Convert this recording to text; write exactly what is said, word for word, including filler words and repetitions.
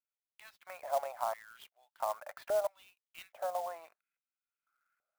Estimate how many hires will come externally, internally,